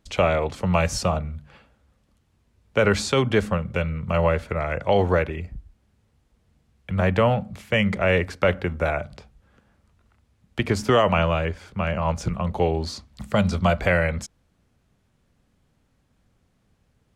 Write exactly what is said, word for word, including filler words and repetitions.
child from my son that are so different than my wife and I already. And I don't think I expected that. Because throughout my life, my aunts and uncles, friends of my parents,